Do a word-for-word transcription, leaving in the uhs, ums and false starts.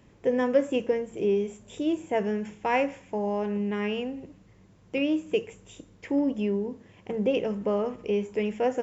the number sequence is T seven five four nine three six two U and date of birth is twenty first